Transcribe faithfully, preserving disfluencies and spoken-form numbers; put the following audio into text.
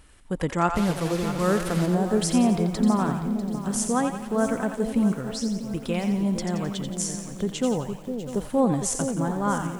With the dropping of a little word from another's hand into mine, a slight flutter of the fingers began the intelligence, the joy, the fullness of my life.